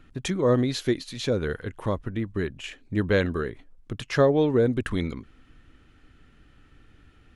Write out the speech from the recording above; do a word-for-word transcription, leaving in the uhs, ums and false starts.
The two armies faced each other at Cropredy Bridge, near Banbury, but the Cherwell ran between them.